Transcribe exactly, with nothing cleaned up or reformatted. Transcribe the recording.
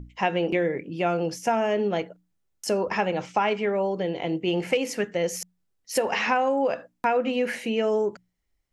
having your young son, like, so having a five-year-old and, and being faced with this. So how how do you feel